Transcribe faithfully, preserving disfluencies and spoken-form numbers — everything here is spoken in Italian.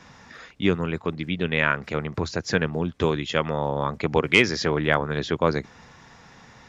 io non le condivido neanche, è un'impostazione molto, diciamo, anche borghese se vogliamo nelle sue cose,